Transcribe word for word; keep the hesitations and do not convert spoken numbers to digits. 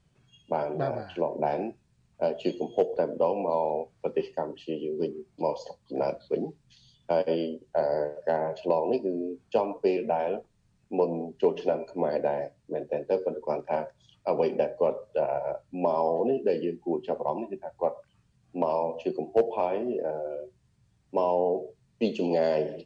បានឆ្លងដែនជាកំហុសតែម្ដងមកប្រទេសកម្ពុជាយើងវិញមកស្រុកកំណើតវិញហើយការឆ្លងនេះគឺចំពេលដែលមុនចូលឆ្នាំខ្មែរដែរមែនតើទៅប៉ុន្តែគាត់ថាអ្វីដែលគាត់មកនេះដែលយើងគួរចាប់អារម្មណ៍នេះគឺថាគាត់មកជាកំហុសហើយមកពីចម្ងាយ